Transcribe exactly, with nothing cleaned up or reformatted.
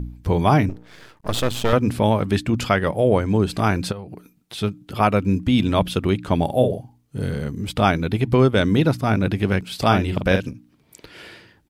på vejen, og så sørger den for, at hvis du trækker over imod stregen, så, så retter den bilen op, så du ikke kommer over øh, stregen. Og det kan både være midterstregen, og det kan være stregen i rabatten.